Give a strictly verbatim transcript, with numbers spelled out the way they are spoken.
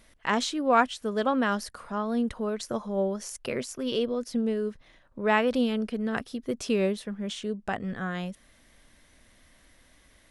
As she watched the little mouse crawling towards the hole, scarcely able to move, Raggedy Ann could not keep the tears from her shoe button eyes.